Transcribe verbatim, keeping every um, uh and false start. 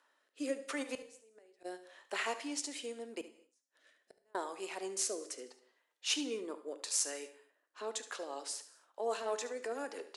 He had previously made her the happiest of human beings, and now he had insulted. She knew not what to say, how to class, or how to regard it.